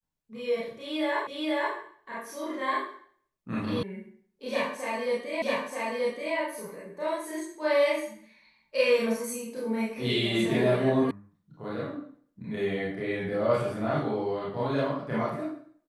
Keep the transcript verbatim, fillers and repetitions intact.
divertida, divertida, absurda, Ujú. em, y ya, o sea, divertida, ya, o sea, divertida, absurda. Entonces, pues, eh, no sé si tú me querías ¿Y tiene saber algún, algún cómo se llama? De que deba basarse en algo, ¿cómo se llama? ¿Temática?